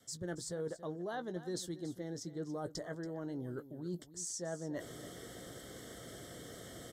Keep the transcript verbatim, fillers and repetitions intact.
This has been episode eleven of This Week in Fantasy. Good luck to everyone in your week seven